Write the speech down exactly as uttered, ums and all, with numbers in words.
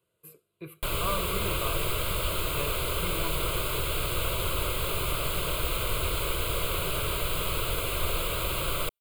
If Carl realized that he wanted